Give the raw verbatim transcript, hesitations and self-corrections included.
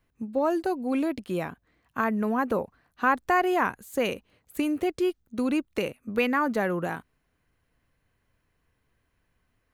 ᱵᱚᱞ ᱫᱚ ᱜᱩᱞᱟᱹᱴ ᱜᱮᱭᱟ ᱟᱨ ᱱᱚᱣᱟ ᱫᱚ ᱦᱟᱨᱛᱟ ᱨᱮᱭᱟᱜ ᱥᱮ ᱥᱤᱱᱛᱷᱮᱴᱤᱠ ᱫᱩᱨᱤᱵᱽ ᱛᱮ ᱵᱮᱱᱟᱣ ᱡᱟᱹᱨᱩᱲᱟ ᱾